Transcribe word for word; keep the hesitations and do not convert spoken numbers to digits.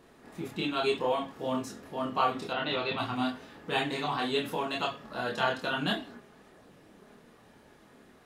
fifteen වගේ phones phone පාවිච්චි කරන්න. ඒ වගේම හැම බ්‍රෑන්ඩ් එකකම high end ෆෝන් එකක් charge කරන්න